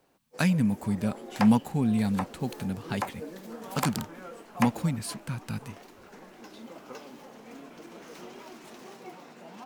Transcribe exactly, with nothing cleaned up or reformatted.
ꯑꯩꯅ ꯃꯈꯣꯏꯗ ꯃꯈꯣꯜ ꯌꯥꯝꯅ ꯊꯣꯛꯇꯅꯕ ꯍꯥꯏꯈ꯭ꯔꯦ, ꯑꯗꯨꯕꯨ ꯃꯈꯣꯏꯅ ꯁꯨꯛꯇꯥ ꯇꯥꯗꯦ꯫